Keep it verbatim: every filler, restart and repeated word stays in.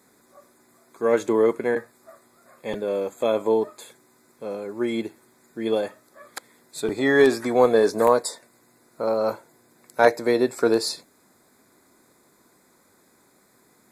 garage door opener, and a five volt uh, reed relay. So here is the one that is not uh, activated for this